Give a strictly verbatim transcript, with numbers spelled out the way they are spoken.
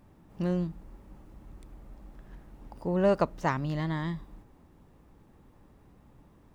มึงกูเลิกกับสามีแล้วนะ